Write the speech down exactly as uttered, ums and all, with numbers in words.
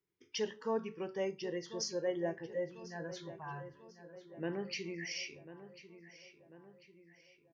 Cercò di proteggere sua sorella Caterina da suo padre, ma non ci riuscì.